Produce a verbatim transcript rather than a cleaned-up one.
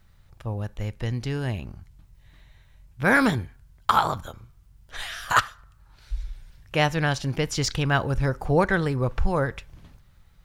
for what they've been doing. Vermin, all of them. Catherine Austin Fitts just came out with her quarterly report